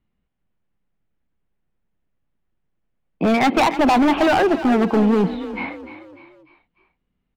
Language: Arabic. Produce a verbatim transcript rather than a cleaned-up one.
يعني انا في اكله بعملها حلوه قوي بس ما باكلهاش.